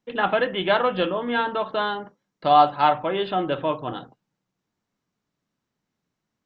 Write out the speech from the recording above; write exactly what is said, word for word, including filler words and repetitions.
یک نفر دیگر را جلو میانداختند تا از حرفهایشان دفاع کند.